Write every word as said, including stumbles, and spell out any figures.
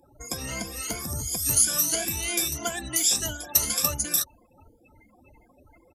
دوستم داری من نیشتم خاطر